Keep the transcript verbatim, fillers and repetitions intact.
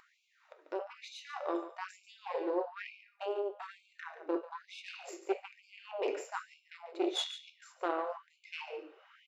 A mixture of dusty yellow being by the bush is typically mixed up and dished style hay.